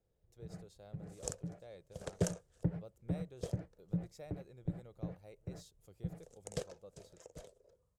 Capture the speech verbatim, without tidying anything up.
twist tussen hem en die autoriteiten. Maar wat mij dus, wat ik zei net in het begin ook al, hij is vergiftigd, of in ieder geval dat is het